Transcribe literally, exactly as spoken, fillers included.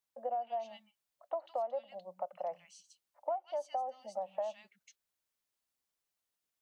горожане, кто в туалет губы подкрасить. В классе осталась небольшая